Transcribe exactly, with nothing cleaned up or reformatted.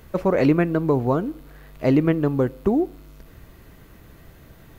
For element number one, element number two,